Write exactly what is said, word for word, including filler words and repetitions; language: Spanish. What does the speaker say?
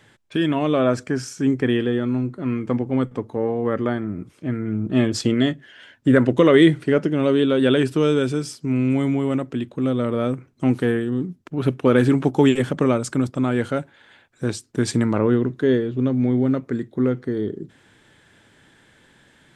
Sí, no, la verdad es que es increíble. Yo nunca, mm, tampoco me tocó verla en, en, en el cine y tampoco la vi. Fíjate que no la vi, la- ya la he visto varias veces. Muy, muy buena película, la verdad. Aunque pues, se podría decir un poco vieja, pero la verdad es que no es tan vieja. Este, sin embargo, yo creo que es una muy buena película que